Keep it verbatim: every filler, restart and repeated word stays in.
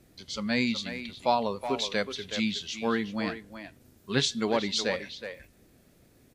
It's amazing to follow the footsteps of Jesus where he went. Listen to what he said.